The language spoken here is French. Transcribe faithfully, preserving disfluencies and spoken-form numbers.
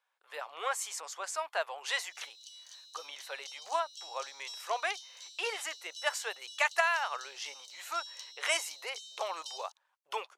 vers moins six cent soixante avant Jésus-Christ. Comme il fallait du bois pour allumer une flambée, ils étaient persuadés qu'Atar, le génie du feu, résidait dans le bois. Donc